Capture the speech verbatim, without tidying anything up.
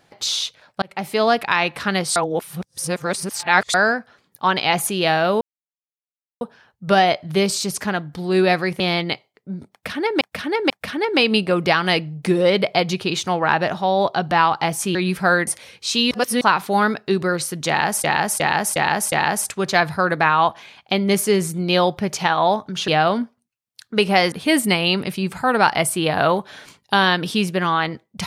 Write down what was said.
Like, I feel like I kind of on S E O, but this just kind of blew everything. Kind of, kind of, kind of made me go down a good educational rabbit hole about S E O. You've heard she was a platform Uber Suggest, yes, yes, yes, yes, which I've heard about, and this is Neil Patel. I'm sure because his name, if you've heard about S E O, um, he's been on